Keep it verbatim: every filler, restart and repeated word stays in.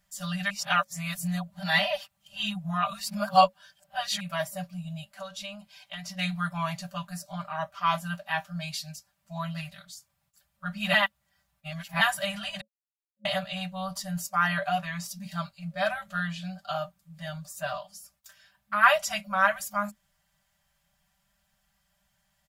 to later starts in the Nike world by Simply Unique Coaching, and today we're going to focus on our positive affirmations for leaders. Repeat that. As a leader, I am able to inspire others to become a better version of themselves. I take my responsibility